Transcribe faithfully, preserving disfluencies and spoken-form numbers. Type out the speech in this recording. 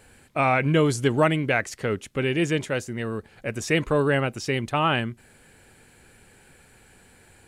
uh, knows the running backs coach. But it is interesting. They were at the same program at the same time.